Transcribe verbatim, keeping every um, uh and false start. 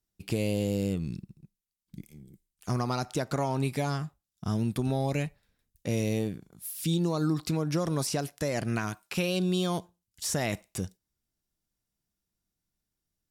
che ha una malattia cronica, ha un tumore, e fino all'ultimo giorno si alterna chemio set.